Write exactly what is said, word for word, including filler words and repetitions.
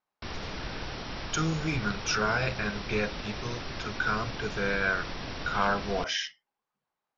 Two women try and get people to come to their car wash.